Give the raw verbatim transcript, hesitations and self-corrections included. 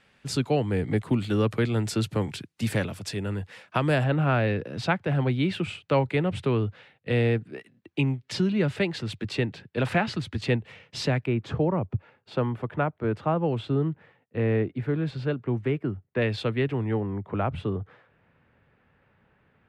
altid går med, med kultledere på et eller andet tidspunkt, de falder for tænderne. Ham her, han har øh, sagt, at han var Jesus, der var genopstået. Øh, en tidligere fængselsbetjent, eller færdselsbetjent, Sergej Torop, som for knap tredive år siden, øh, ifølge sig selv blev vækket, da Sovjetunionen kollapsede.